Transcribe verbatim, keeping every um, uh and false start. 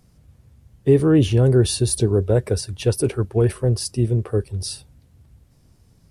Avery's younger sister Rebecca suggested her boyfriend Stephen Perkins.